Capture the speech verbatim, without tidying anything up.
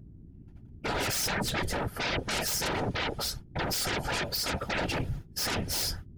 It has since written for the best-selling books on self-help psychology since.